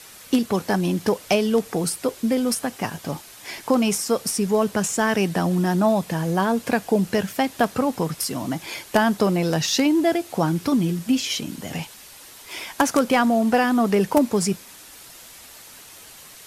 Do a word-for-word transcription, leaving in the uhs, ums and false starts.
Il portamento è l'opposto dello staccato. Con esso si vuol passare da una nota all'altra con perfetta proporzione, tanto nell'ascendere quanto nel discendere. Ascoltiamo un brano del compositore